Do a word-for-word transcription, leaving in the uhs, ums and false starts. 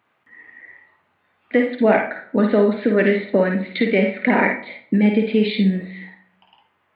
This work was also a response to Descartes' Meditations.